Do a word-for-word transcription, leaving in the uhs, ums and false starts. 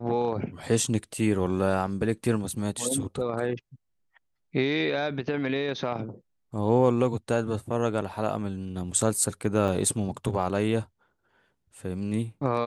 وور. وحشني كتير والله يا عم، بقالي كتير ما سمعتش وانت صوتك. وحش. ايه قاعد بتعمل ايه يا صاحبي؟ اهو والله كنت قاعد بتفرج على حلقة من مسلسل كده اسمه مكتوب عليا، فاهمني؟ اه.